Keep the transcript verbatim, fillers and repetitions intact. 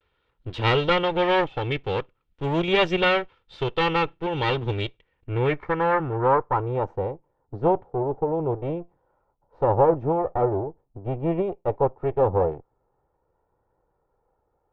ঝালদা নগৰৰ সমীপত পুৰুলিয়া জিলাৰ ছোটা নাগপুৰ মালভূমিত নৈখনৰ মূৰৰ পানী আছে, য'ত সৰু সৰু নদী চহৰঝোৰ আৰু গিগিৰি একত্ৰিত হয়।